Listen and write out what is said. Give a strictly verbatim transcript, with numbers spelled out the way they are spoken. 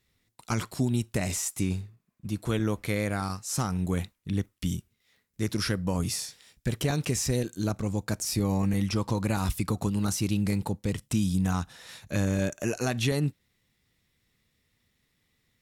alcuni testi di quello che era Sangue, l'E P dei Truce Boys. Perché anche se la provocazione, il gioco grafico con una siringa in copertina, eh, la, la gente